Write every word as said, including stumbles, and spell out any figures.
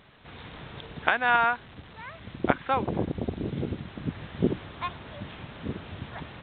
Hannah! Aksaw!